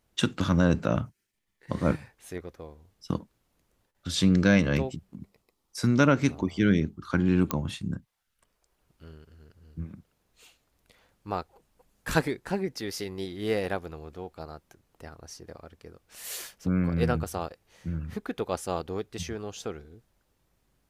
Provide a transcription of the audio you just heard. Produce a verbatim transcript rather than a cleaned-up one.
ちょっと離れた。わかる。そういうこと。そう。都心外のと、駅。住んだら結構広い駅借りれるかもしれない。うんうんうん。うん。まあ、家具、家具中心に家選ぶのもどうかなってって話ではあるけど。うそっか。え、なんん。かさ、うん。服とかさ、どうやって収納しとる？